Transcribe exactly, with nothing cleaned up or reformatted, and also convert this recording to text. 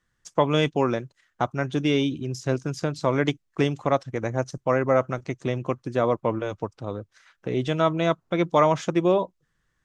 প্রবলেমে পড়লেন। আপনার যদি এই হেলথ ইন্স্যুরেন্স অলরেডি ক্লেম করা থাকে, দেখা যাচ্ছে পরের বার আপনাকে ক্লেম করতে যাওয়ার প্রবলেমে পড়তে হবে। তো এই জন্য আমি আপনাকে পরামর্শ দিব